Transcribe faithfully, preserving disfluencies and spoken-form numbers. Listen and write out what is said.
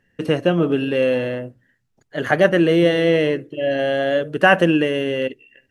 بتهتم بال الحاجات اللي هي ايه، آه، بتاعت